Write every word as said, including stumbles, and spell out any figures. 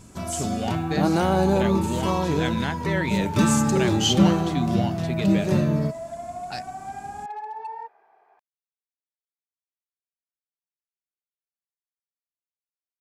to want this, but I would want to. I'm not there yet, but I want to want to get better. I,